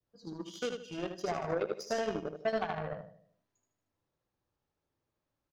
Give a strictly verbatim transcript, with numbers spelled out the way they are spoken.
族是指讲维语僧语的芬兰人。